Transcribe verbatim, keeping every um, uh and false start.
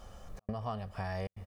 ทำละครกับใคร